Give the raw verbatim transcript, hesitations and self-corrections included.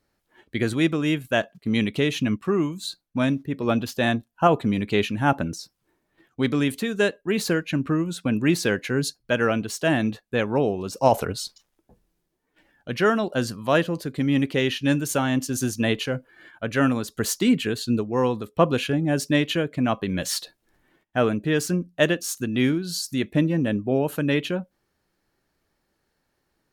because we believe that communication improves when people understand how communication happens. We believe, too, that research improves when researchers better understand their role as authors. A journal as vital to communication in the sciences as Nature, a journal as prestigious in the world of publishing as Nature cannot be missed. Helen Pearson edits the news, the opinion, and more for Nature.